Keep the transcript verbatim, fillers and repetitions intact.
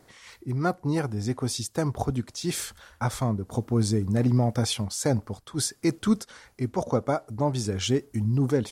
et maintenir des écosystèmes productifs afin de proposer une alimentation saine pour tous et toutes et pourquoi pas d'envisager une nouvelle